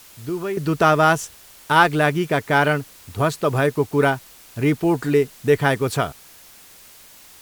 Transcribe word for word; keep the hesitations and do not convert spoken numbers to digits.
दुवै दूतावास आगलागीका कारण ध्वस्त भएको कुरा रिपोर्टले देखाएको छ।